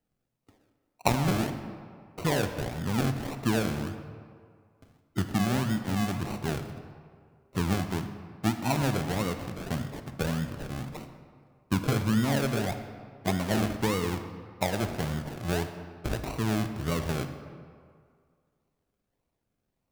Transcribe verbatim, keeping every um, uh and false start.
I'm terrified. The most scary is the near the end of the story. There is the, we honor the rights of saints, the bank saints, because we know that on the Holy Spirit, all the saints were pixely desolate